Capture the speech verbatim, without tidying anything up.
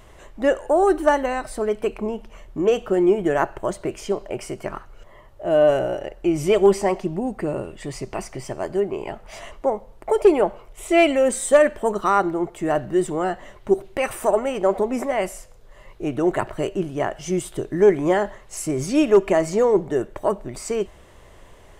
de haute valeur sur les techniques méconnues de la prospection, et cetera. Euh, et zéro virgule cinq e-book, euh, je ne sais pas ce que ça va donner. Hein. Bon, continuons. C'est le seul programme dont tu as besoin pour performer dans ton business. Et donc après, il y a juste le lien, saisis l'occasion de propulser